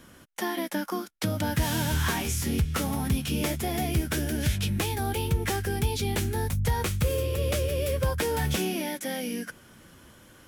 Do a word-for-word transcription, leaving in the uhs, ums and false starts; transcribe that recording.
垂れた言葉が排水溝に消えてゆく。君の輪郭にじむたび僕は消えてゆく。